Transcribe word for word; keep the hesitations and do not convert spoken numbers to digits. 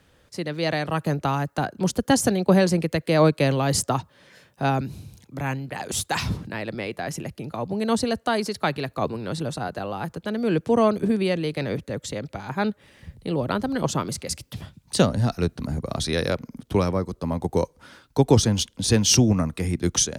sinne viereen rakentaa. Että musta tässä niin kuin Helsinki tekee oikeanlaista ähm, brändäystä näille meitäisillekin kaupunginosille, tai siis kaikille kaupunginosille, jos ajatellaan, että tänne Myllypuroon hyvien liikenneyhteyksien päähän, niin luodaan tämmöinen osaamiskeskittymä. Se on ihan älyttömän hyvä asia ja tulee vaikuttamaan koko, koko sen, sen suunnan kehitykseen.